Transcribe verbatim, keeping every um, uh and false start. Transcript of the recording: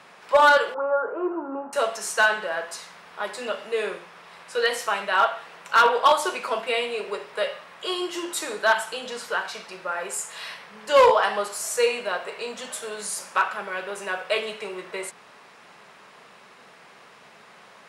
But will it meet up to standard? I do not know. So let's find out. I will also be comparing it with the Angel two, that's Angel's flagship device. Though I must say that the Angel two's back camera doesn't have anything with this.